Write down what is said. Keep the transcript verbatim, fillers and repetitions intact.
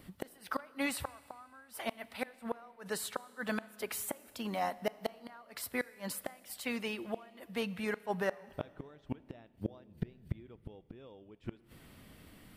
This is great news for our farmers, and it pairs well with the stronger domestic safety net that they now experience thanks to the One Big Beautiful Bill. Of course, with that One Big Beautiful Bill, which was